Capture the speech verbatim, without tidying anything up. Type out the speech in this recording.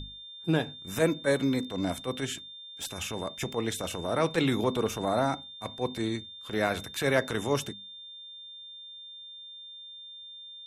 Ναι. Δεν παίρνει τον εαυτό της στα σοβα... πιο πολύ στα σοβαρά, ούτε λιγότερο σοβαρά από ό,τι χρειάζεται. Ξέρει ακριβώς τι